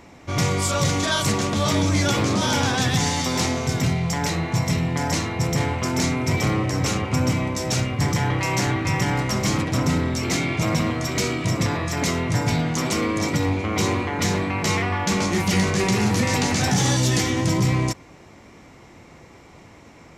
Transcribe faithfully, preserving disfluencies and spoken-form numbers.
So just blow your mind. If you believe in magic.